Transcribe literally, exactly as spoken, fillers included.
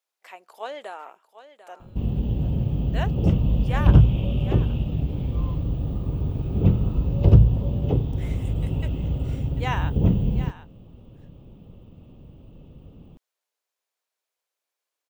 kein Groll da. Dann, ne? Ja, ja. ja, ja.